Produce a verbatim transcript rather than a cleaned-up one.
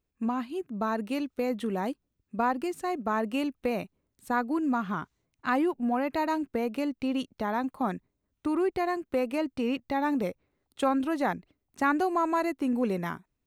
ᱢᱟᱦᱤᱛ ᱵᱟᱨᱜᱮᱞ ᱯᱮ ᱡᱩᱞᱟᱭ ᱵᱟᱨᱜᱮᱥᱟᱭ ᱵᱟᱨᱜᱮᱞ ᱯᱮ ᱥᱟᱹᱜᱩᱱ ᱢᱟᱦᱟ ᱟᱹᱭᱩᱵ ᱢᱚᱲᱮ ᱴᱟᱲᱟᱝ ᱯᱮᱜᱮᱞ ᱴᱤᱲᱤᱡ ᱴᱟᱲᱟᱝ ᱠᱷᱚᱱ ᱛᱩᱨᱩᱭ ᱴᱟᱲᱟᱝ ᱯᱮᱜᱮᱞ ᱴᱤᱲᱤᱡ ᱴᱟᱲᱟᱝ ᱨᱮ ᱪᱚᱱᱫᱽᱨᱚᱡᱟᱱ ᱪᱟᱸᱫᱚ ᱢᱟᱢᱟ ᱨᱮ ᱛᱤᱸᱜᱩ ᱞᱮᱱᱟ ᱾